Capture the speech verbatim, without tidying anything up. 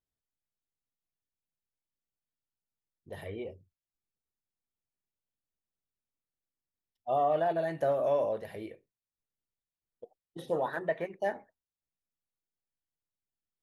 ده حقيقة. اه لا لا لا انت اه اه دي حقيقة. بص هو عندك انت.